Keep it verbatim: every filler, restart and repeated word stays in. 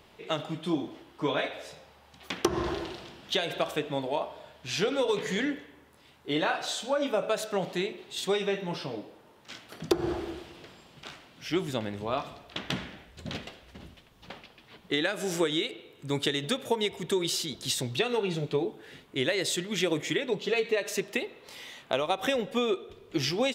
un couteau correct, qui arrive parfaitement droit, je me recule, et là, soit il ne va pas se planter, soit il va être manche en haut. Je vous emmène voir. Et là, vous voyez, donc il y a les deux premiers couteaux ici qui sont bien horizontaux, et là, il y a celui où j'ai reculé, donc il a été accepté. Alors après, on peut jouer